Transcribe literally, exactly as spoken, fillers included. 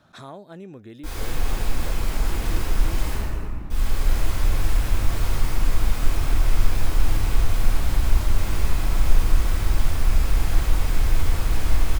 हांव आनी म्हगेली